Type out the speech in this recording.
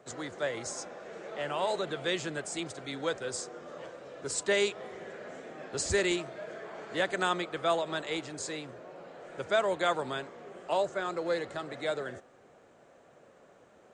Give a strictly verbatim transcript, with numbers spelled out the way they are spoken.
we face and all the division that seems to be with us, the state, the city, the Economic Development Agency, the federal government all found a way to come together and